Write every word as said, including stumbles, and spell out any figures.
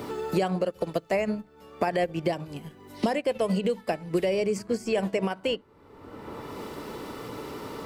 yang berkompeten pada bidangnya. Mari ketong hidupkan budaya diskusi yang tematik.